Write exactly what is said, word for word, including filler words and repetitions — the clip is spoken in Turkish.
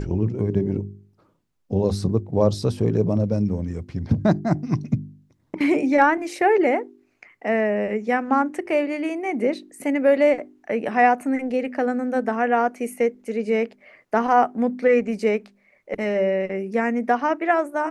olur. Öyle bir olasılık varsa söyle bana, ben de onu yapayım. Yani şöyle, e, ya mantık evliliği nedir? Seni böyle e, hayatının geri kalanında daha rahat hissettirecek, daha mutlu edecek, e, yani daha biraz daha